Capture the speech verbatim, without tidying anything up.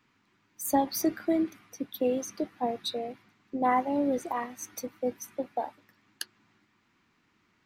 Subsequent to Kay's departure, Mather was asked to fix the bug.